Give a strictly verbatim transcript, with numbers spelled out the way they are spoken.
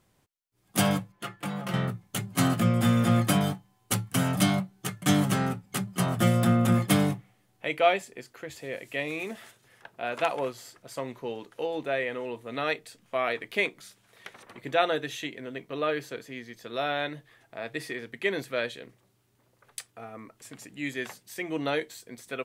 Hey guys, it's Chris here again. Uh, that was a song called All Day and All of the Night by The Kinks. You can download this sheet in the link below so it's easy to learn. Uh, this is a beginner's version. Um, since it uses single notes instead of